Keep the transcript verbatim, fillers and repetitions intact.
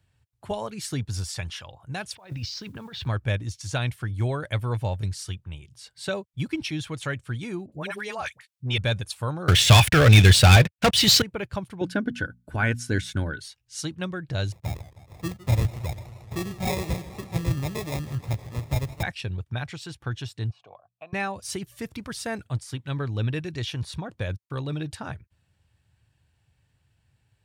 Quality sleep is essential, and that's why the Sleep Number Smart Bed is designed for your ever-evolving sleep needs. So you can choose what's right for you whenever you like. Need a bed that's firmer or softer on either side? Helps you sleep at a comfortable temperature. Quiets their snores. Sleep Number does satisfaction with mattresses purchased in-store. And now, save fifty percent on Sleep Number limited edition smart beds for a limited time.